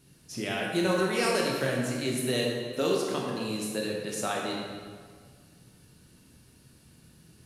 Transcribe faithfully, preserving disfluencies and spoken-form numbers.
Yeah, you know, the reality, friends, is that those companies that have decided